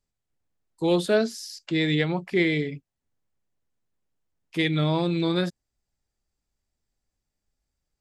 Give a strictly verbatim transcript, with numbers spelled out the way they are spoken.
cosas que digamos que, que no, no